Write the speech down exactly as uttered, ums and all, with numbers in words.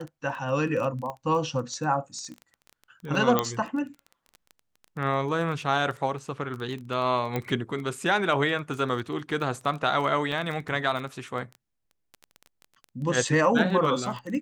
قعدت حوالي أربعتاشر ساعة في السكة. يا هتقدر نهار ابيض. تستحمل؟ آه، والله مش عارف حوار السفر البعيد ده ممكن يكون، بس يعني لو هي انت زي ما بتقول كده هستمتع قوي قوي، يعني ممكن اجي على نفسي شويه. هي بص، هي أول تستاهل مرة ولا؟ صح ليك.